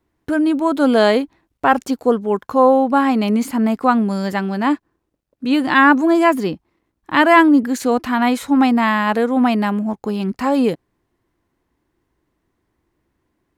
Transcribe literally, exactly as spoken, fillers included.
फोरनि बदलै पार्टिकल ब'र्डखौ बाहायनायनि साननायखौ आं मोजां मोना। बेयो आबुङै गाज्रि आरो आंनि गोसोआव थानाय समायना आरो रमायना महरखौ हेंथा होयो!